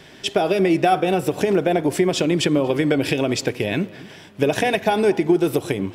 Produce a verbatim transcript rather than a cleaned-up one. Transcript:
יש פערי מידע בין הזוכים לבין הגופים השונים שמעורבים במחיר למשתכן, ולכן הקמנו את איגוד הזוכים.